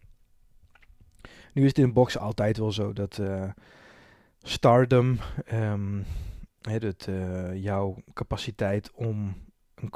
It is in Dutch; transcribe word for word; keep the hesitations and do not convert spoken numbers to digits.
Nu is het in een box altijd wel zo dat uh, Stardom, um, he, dat uh, jouw capaciteit om een